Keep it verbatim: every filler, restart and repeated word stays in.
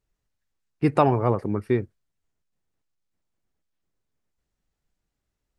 اكيد طبعا غلط، امال فين؟